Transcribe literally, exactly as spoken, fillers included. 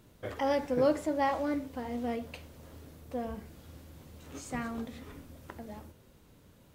I like the looks of that one, but I like the sound of that one.